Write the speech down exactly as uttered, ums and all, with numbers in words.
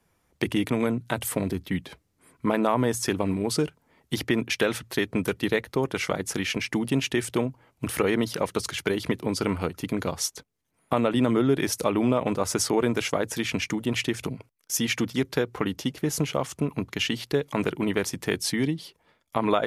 Begegnungen at Fondétude. Mein Name ist Silvan Moser, ich bin stellvertretender Direktor der Schweizerischen Studienstiftung und freue mich auf das Gespräch mit unserem heutigen Gast. Annalina Müller ist Alumna und Assessorin der Schweizerischen Studienstiftung. Sie studierte Politikwissenschaften und Geschichte an der Universität Zürich, am